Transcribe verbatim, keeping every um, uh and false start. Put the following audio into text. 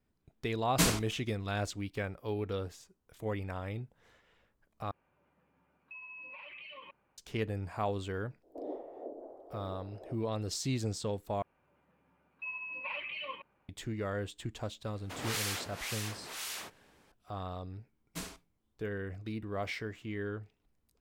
they lost to Michigan last weekend, oh to forty-nine. Uh, Kaden Hauser, um, who on the season so far, two yards, two touchdowns, and two interceptions. Um, their lead rusher here